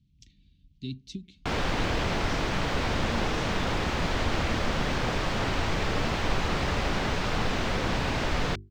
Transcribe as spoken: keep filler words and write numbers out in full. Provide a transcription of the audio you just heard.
They took